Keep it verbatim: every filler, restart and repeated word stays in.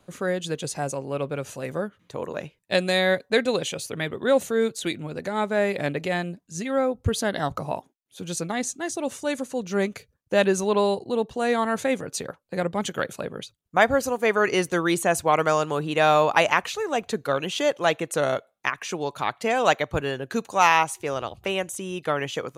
fridge that just has a little bit of flavor. Totally. And they're they're delicious. They're made with real fruit, sweetened with agave, and again, zero percent alcohol. So just a nice, nice little flavorful drink that is a little little play on our favorites here. They got a bunch of great flavors. My personal favorite is the Recess Watermelon Mojito. I actually like to garnish it like it's a actual cocktail. Like I put it in a coupe glass, feeling all fancy, garnish it with